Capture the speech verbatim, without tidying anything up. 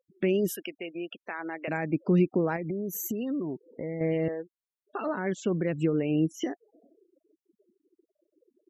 penso que teria que estar na grade curricular de ensino, é, falar sobre a violência,